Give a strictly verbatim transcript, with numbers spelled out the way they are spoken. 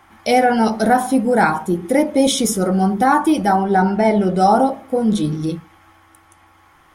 Erano raffigurati tre pesci sormontati da un lambello d'oro con gigli.